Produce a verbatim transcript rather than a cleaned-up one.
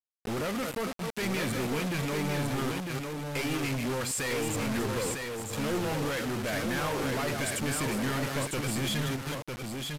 Whatever the fucking thing is, the wind is no longer aiding your sails on your boat. It's no longer at your back. Now life is twisted and you're in a fucked up position.